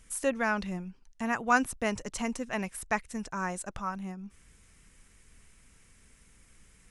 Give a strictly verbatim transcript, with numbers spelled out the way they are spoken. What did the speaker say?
stood round him, and at once bent attentive and expectant eyes upon him.